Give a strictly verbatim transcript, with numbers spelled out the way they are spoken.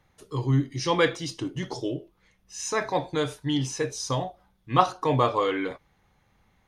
Rue Jean-Baptiste Ducrot, cinquante-neuf mille sept cents Marcq-en-Barœul